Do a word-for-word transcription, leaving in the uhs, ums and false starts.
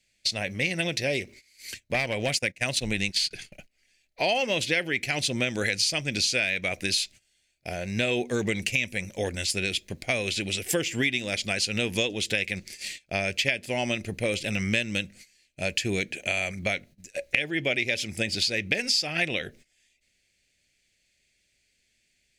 tonight. Man, I'm going to tell you, Bob, I watched that council meeting. Almost every council member had something to say about this uh, no urban camping ordinance that is proposed. It was a first reading last night, so no vote was taken. Uh, Chad Thalman proposed an amendment uh, to it, um, but everybody has some things to say. Ben Seidler